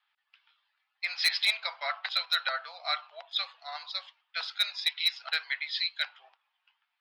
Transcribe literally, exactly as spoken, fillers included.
In sixteen compartments of the dado are coats of arms of Tuscan cities under Medici control.